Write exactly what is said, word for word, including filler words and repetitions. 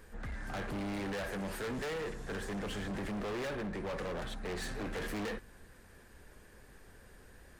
Aquí le hacemos frente trescientos sesenta y cinco días, veinticuatro horas. Es el perfil